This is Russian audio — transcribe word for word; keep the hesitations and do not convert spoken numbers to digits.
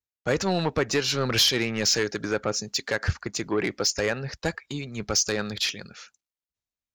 Поэтому мы поддерживаем расширение Совета Безопасности как в категории постоянных, так и непостоянных членов.